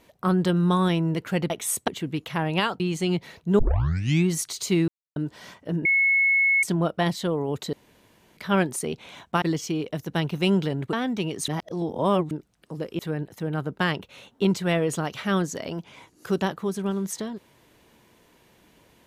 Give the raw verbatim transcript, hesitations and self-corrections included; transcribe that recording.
undermine the credibility which would be carrying out using not used to um, um, work better or to currency by ability of the Bank of England expanding its or, or through, an, through another bank into areas like housing. Could that cause a run on sterling?